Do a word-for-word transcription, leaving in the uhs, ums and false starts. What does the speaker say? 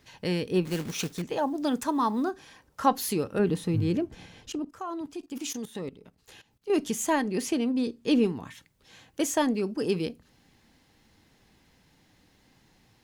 e, evleri bu şekilde. Yani bunların tamamını kapsıyor, öyle söyleyelim. Şimdi kanun teklifi şunu söylüyor. Diyor ki sen diyor senin bir evin var ve sen diyor bu evi